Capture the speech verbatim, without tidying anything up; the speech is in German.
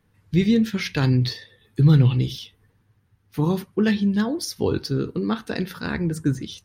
Vivien verstand immer noch nicht, worauf Ulla hinaus wollte, und machte ein fragendes Gesicht.